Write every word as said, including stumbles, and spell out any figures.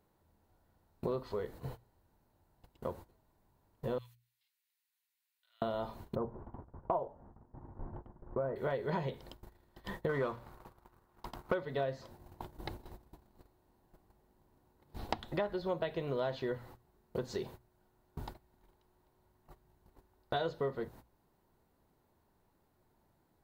Look for it. Nope. Nope. Uh, nope. Oh. Right, right, right. Here we go. Perfect, guys. I got this one back in the last year. Let's see. That was perfect.